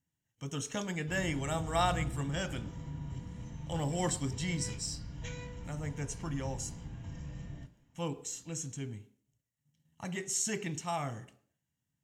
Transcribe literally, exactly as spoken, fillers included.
But there's coming a day when I'm riding from heaven on a horse with Jesus. And I think that's pretty awesome. Folks, listen to me. I get sick and tired